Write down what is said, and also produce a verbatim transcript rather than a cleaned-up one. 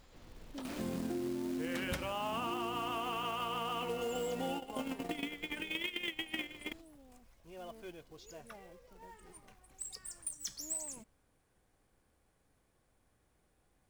Nyilván a főnök most le.